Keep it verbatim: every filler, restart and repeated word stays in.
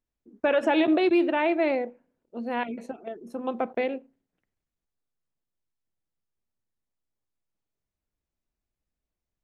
Pero salió en Baby Driver. O sea, hizo, hizo un buen papel.